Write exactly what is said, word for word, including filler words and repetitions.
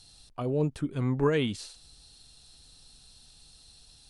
I want to embrace.